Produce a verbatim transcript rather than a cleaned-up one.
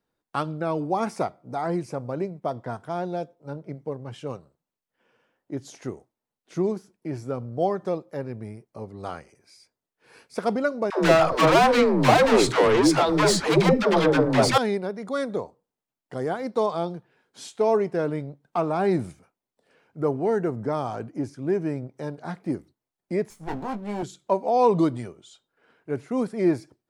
ang nawasak dahil sa maling pagkakalat ng impormasyon. It's true. Truth is the mortal enemy of lies. Sa kabilang banda, maraming Bible stories ang mas higit na magandang basahin at ikwento. Kaya ito ang storytelling alive. The Word of God is living and active. It's the good news of all good news. The truth is,